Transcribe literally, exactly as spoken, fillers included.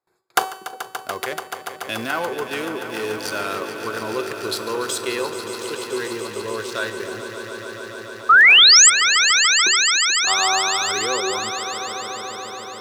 Okay, and now what we'll do is uh, we're going to look at this lower scale. Switch the radio on the lower sideband. Audio one.